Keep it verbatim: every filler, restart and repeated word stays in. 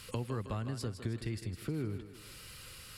overabundance of good-tasting food